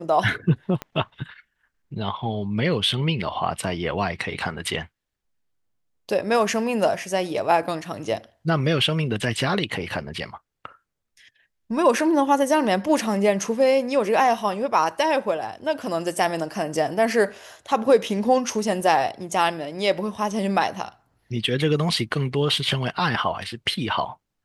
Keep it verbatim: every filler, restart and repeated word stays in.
到。然后没有生命的话，在野外可以看得见。对，没有生命的是在野外更常见。那没有生命的在家里可以看得见吗？没有生命的话，在家里面不常见，除非你有这个爱好，你会把它带回来，那可能在家里面能看得见，但是它不会凭空出现在你家里面，你也不会花钱去买它。你觉得这个东西更多是称为爱好还是癖好？